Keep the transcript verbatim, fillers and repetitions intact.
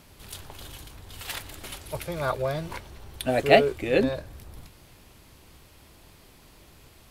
I think that went. Okay, good. good. Yeah.